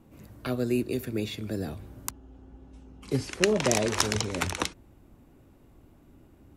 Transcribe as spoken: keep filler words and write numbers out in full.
I will leave information below. It's four bags in here.